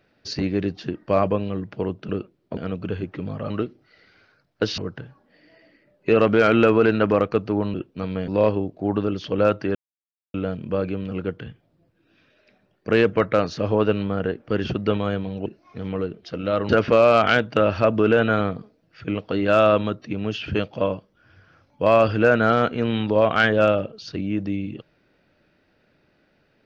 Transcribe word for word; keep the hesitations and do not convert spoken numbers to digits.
സ്വീകരിച്ച് പാപങ്ങൾ പുറത്ത് അനുഗ്രഹിക്കുമാറാണ്ട്. അശ്വട്ടെ ഈ റബീഉൽ അവ്വലിന്റെ ബറക്കത്ത് കൊണ്ട് നമ്മെ അല്ലാഹു കൂടുതൽ സ്വലാത്ത് എല്ലാം ഭാഗ്യം നൽകട്ടെ. പ്രിയപ്പെട്ട സഹോദരന്മാരെ, പരിശുദ്ധമായ മംഗൾ നമ്മൾ ചൊല്ലാറുണ്ട്, ശഫാഅത ഹബ്ലനാ ഫിൽ ഖിയാമത്തി മുഷ്ഫിഖ വാഹ്ലനാ ഇൻ ضاع يا سيدي.